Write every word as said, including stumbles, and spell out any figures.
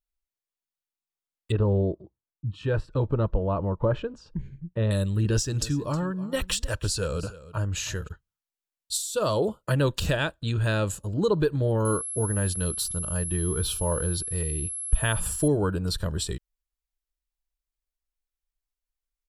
it'll just open up a lot more questions and lead us into our next episode, I'm sure. So, I know, Kat, you have a little bit more organized notes than I do as far as a path forward in this conversation.